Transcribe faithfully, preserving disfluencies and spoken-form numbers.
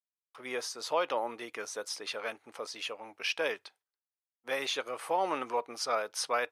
Wie ist es heute um die gesetzliche Rentenversicherung bestellt? Welche Reformen wurden seit